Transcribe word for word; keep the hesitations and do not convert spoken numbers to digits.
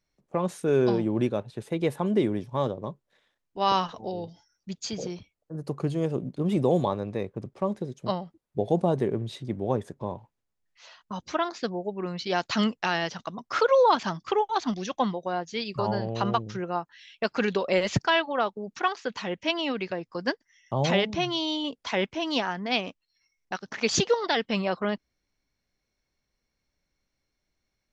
프랑스 어, 요리가 사실 세계 삼 대 요리 중 하나잖아. 와, 어, 오, 어, 미치지. 근데 또 그중에서 음식이 너무 많은데 그래도 프랑스에서 좀 어. 먹어봐야 될 음식이 뭐가 있을까? 아, 프랑스 먹어볼 음식. 야, 당, 아, 야, 잠깐만. 크로와상. 크로와상 무조건 먹어야지. 아, 이거는 반박 어, 불가. 야, 그리고 너 에스칼고라고 프랑스 달팽이 요리가 있거든? 어, 달팽이, 달팽이 안에 약간 그게 식용 달팽이야. 그러니까